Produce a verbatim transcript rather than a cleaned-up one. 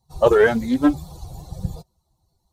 Other end even?